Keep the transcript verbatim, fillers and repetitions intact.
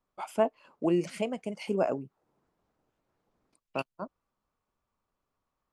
تحفة، والخامة كانت حلوة أوي. فاهمة؟